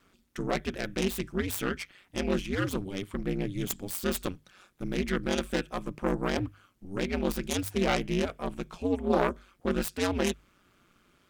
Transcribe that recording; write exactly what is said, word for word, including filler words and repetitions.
directed at basic research and was years away from being a usable system. The major benefit of the program, Reagan was against the idea of the Cold War, where the stalemate